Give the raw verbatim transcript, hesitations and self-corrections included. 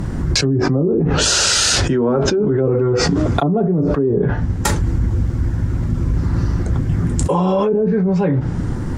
Should we smell it? You want to? We gotta do it. I'm not gonna spray it. Oh, that just smells like